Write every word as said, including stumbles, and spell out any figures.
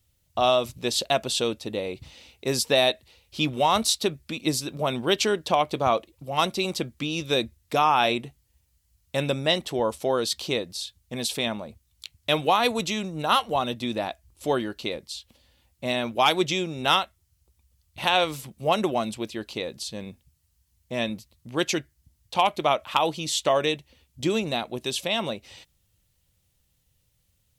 of this episode today is that he wants to be, is that when Richard talked about wanting to be the guide and the mentor for his kids and his family. And why would you not want to do that for your kids? And why would you not have one-to-ones with your kids? And and Richard talked about how he started doing that with his family.